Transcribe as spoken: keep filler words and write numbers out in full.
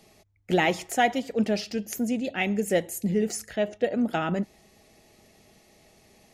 Gleichzeitig unterstützen sie die eingesetzten Hilfskräfte im Rahmen